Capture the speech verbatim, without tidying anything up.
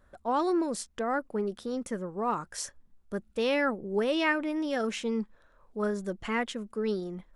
almost dark when you came to the rocks, but there, way out in the ocean, was the patch of green